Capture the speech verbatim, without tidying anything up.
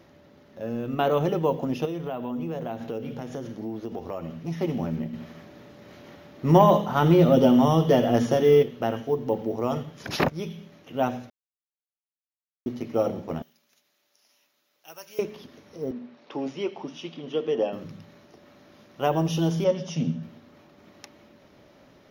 مراحل واکنش‌های روانی و رفتاری پس از بروز بحرانه. این خیلی مهمه. ما همه آدم‌ها در اثر برخورد با بحران یک رفتار تکرار می‌کنن. اول یک توضیح کوچیک اینجا بدم. روانشناسی یعنی چی؟